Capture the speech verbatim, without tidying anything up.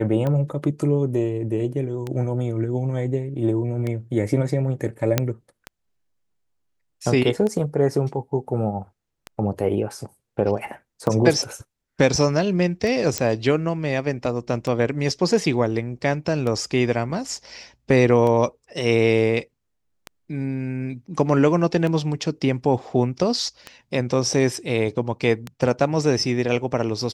veíamos un capítulo de, de ella, luego uno mío, luego uno de ella y luego uno mío. Y así nos íbamos intercalando. Aunque Sí, eso siempre es un poco como, como tedioso. Pero bueno, son pers- gustos. personalmente, o sea, yo no me he aventado tanto a ver. Mi esposa es igual, le encantan los K-dramas, pero eh, mm, como luego no tenemos mucho tiempo juntos, entonces eh, como que tratamos de decidir algo para los dos